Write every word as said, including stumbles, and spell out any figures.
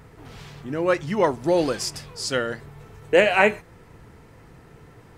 You know what? You are rollist, sir. There, I...